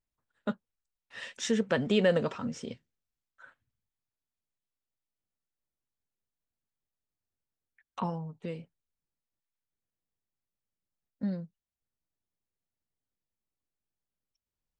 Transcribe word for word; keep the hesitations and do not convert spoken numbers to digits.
吃是本地的那个螃蟹。哦，对，嗯